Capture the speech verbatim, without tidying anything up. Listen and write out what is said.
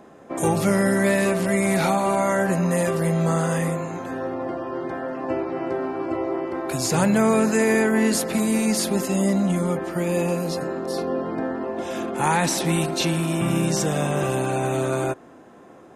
Over every heart and every mind, 'cause I know there is peace within your presence. I speak Jesus.